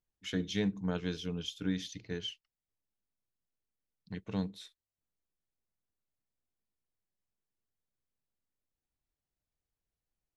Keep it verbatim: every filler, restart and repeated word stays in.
cheio de gente, como às vezes zonas turísticas, e pronto.